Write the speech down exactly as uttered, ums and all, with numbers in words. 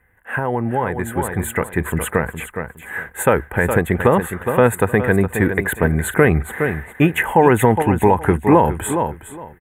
how and why this was constructed from scratch. So, pay attention class. First I think I need to explain the screen. Each horizontal block of blobs